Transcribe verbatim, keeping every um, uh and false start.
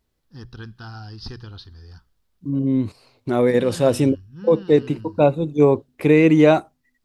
Eh, treinta y siete horas y media. Mm, a ver, o sea, haciendo Mm, hipotético mm. caso, yo creería.